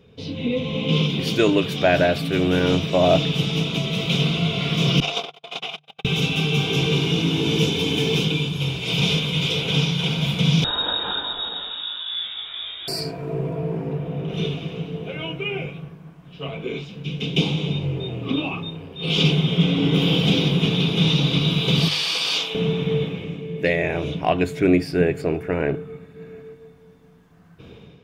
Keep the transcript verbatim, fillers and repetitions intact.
He still looks badass too, man. Fuck. Try this. Come on. Damn, August twenty-sixth on Prime.